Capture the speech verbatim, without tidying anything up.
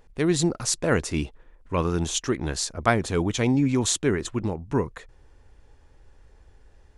There is an asperity, rather than strictness, about her which I knew your spirits would not brook.